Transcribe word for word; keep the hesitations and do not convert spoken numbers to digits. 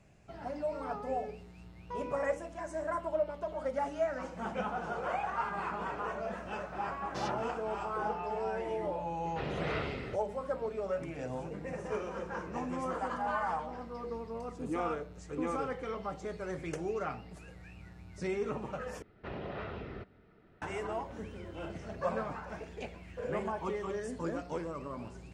Él lo mató. Y parece que hace rato que lo mató porque ya hiede. ¿O fue que murió de viejo? No, no, no, no, no, no. Tú, señores, sabes, señores. Tú sabes que los machetes desfiguran. Sí, los machetes. Sí, ¿no? Los machetes. Oiga, oiga lo que vamos a hacer.